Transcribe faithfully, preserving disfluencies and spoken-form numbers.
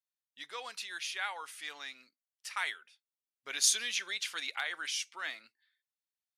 You go into your shower feeling tired, but as soon as you reach for the Irish Spring,